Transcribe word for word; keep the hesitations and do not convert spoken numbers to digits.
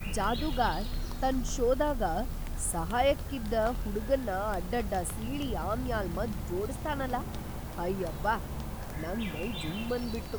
ಜಾದೂಗಾರ್ ತನ್ ಶೋದಾಗ ಸಹಾಯಕ್ಕಿದ್ದ ಹುಡುಗನ್ನ ಅಡ್ಡಡ್ಡ ಸೀಳಿ ಆಮ್ಯಾಲ್ ಮತ್ ಜೋಡಿಸ್ತಾನಲ್ಲ, ಅಯ್ಯಬ್ಬಾ ನಂಗ್ ಮೈ ಜುಮ್ಮನ್ಬಿಟ್ಟು.